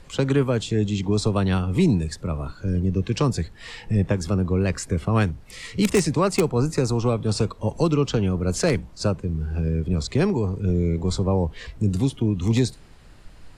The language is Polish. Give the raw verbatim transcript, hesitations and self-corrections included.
przegrywać dziś głosowania w innych sprawach, nie dotyczących tak zwanego Lex T V N. I w tej sytuacji opozycja złożyła wniosek o odroczenie obrad Sejmu. Za tym wnioskiem głosowało dwieście dwadzieścia